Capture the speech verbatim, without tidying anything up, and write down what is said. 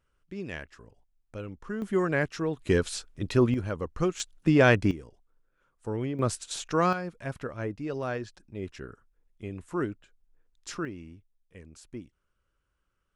Be natural, but improve your natural gifts until you have approached the ideal. For we must strive after idealized nature in fruit, tree, and speech.